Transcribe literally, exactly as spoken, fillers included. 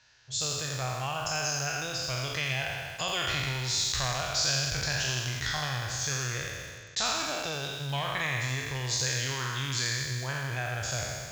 So think about monetizing that list by looking at other people's products and potentially becoming an affiliate. Talk about the marketing vehicles that you're using when you have an effect.